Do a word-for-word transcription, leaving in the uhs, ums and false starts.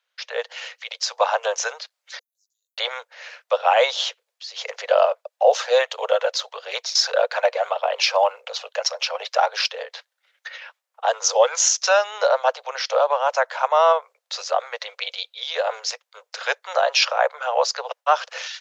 stellt, wie die zu behandeln sind, dem Bereich sich entweder aufhält oder dazu berät, kann er gerne mal reinschauen. Das wird ganz anschaulich dargestellt. Ansonsten ähm, hat die Bundessteuerberaterkammer zusammen mit dem B D I am siebten dritten ein Schreiben herausgebracht,